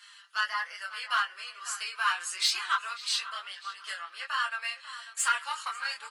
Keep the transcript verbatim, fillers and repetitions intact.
و در ادامه برنامه نسخه ورزشی همراه میشیم با مهمان گرامی برنامه سرکار خانم